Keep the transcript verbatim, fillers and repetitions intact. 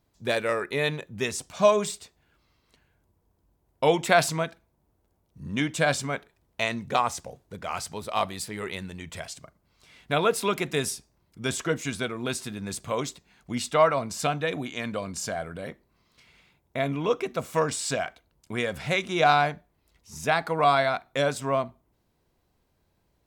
that are in this post Old Testament, New Testament, and Gospel. The Gospels obviously are in the New Testament. Now let's look at this, the scriptures that are listed in this post. We start on Sunday, we end on Saturday. And look at the first set. We have Haggai, Zechariah, Ezra,